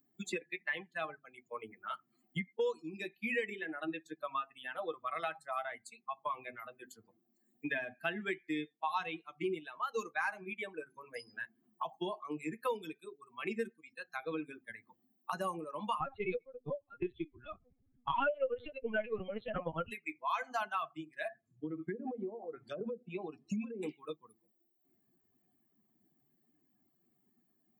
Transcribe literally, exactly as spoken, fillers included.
ஃபியூச்சருக்கு time travel பண்ணி போனீங்கன்னா இப்போ இங்க கீழடியில நடந்துட்டு இருக்க மாதிரியான ஒரு வரலாற்று ஆராய்ச்சி அப்போ அங்க நடந்துட்டு இருக்கும். இந்த கல்வெட்டு பாறை அப்படின்னு இல்லாம அது ஒரு வேற மீடியம்ல இருக்கும்னு வைங்களேன். அப்போ அங்க இருக்கவங்களுக்கு ஒரு மனிதர் குறித்த தகவல்கள் கிடைக்கும். அது அவங்களை ரொம்ப ஆச்சரியப்படுத்தும், அதிர்ச்சிக்குள்ளாகும். ஆயிரம் வருஷத்துக்கு முன்னாடி ஒரு மனுஷன் நம்ம மண்ணில் இப்படி வாழ்ந்தாண்டா அப்படிங்கிற ஒரு பெருமையும் ஒரு கர்வத்தையும் ஒரு திமிரையும் கூட கொடுக்கும்.